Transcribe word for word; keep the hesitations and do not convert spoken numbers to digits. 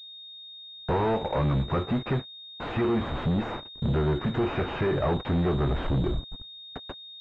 Or, en homme pratique, Cyrus Smith devait plutôt chercher à obtenir de la soude.